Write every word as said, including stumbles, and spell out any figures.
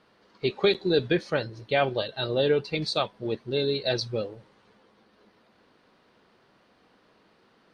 He quickly befriends Gavlet and later teams up with Lily as well.